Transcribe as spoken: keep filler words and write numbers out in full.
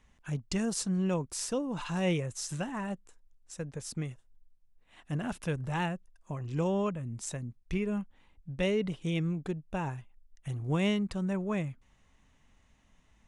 "It doesn't look so high as that," said the smith. And after that our Lord and Saint Peter bade him goodbye and went on their way.